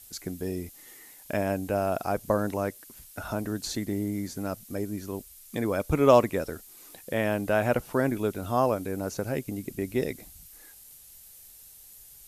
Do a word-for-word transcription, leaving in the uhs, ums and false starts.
as can be. And uh, I burned like a hundred C Ds, and I made these little, anyway, I put it all together. And I had a friend who lived in Holland, and I said, hey, can you get me a gig?